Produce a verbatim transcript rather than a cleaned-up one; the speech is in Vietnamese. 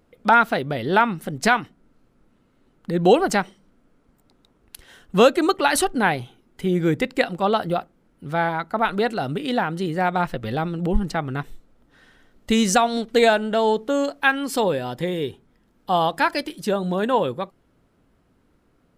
ba phẩy bảy mươi lăm phần trăm đến bốn phần trăm. Với cái mức lãi suất này thì gửi tiết kiệm có lợi nhuận. Và các bạn biết là Mỹ làm gì ra ba phẩy bảy mươi lăm đến bốn phần trăm một năm. Thì dòng tiền đầu tư ăn sổi ở thì ở các cái thị trường mới nổi,